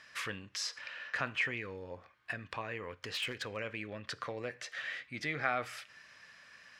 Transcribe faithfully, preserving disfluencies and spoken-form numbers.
different country or empire or district or whatever you want to call it. You do have